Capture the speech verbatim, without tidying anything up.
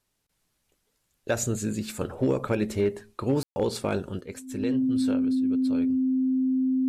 Lassen Sie sich von hoher Qualität, großer Auswahl und exzellentem Service überzeugen.